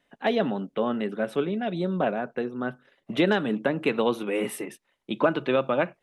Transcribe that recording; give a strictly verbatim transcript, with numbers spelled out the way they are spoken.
Hay a montones, gasolina bien barata, es más, lléname el tanque dos veces. ¿Y cuánto te va a pagar?